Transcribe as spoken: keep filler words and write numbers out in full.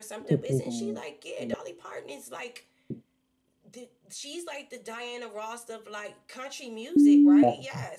something, isn't she like, yeah, Dolly Parton is like, the, she's like the Diana Ross of like country music, right? Yes.